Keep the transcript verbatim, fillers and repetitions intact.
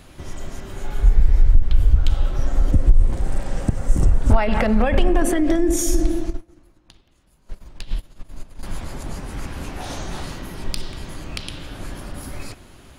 While converting the sentence,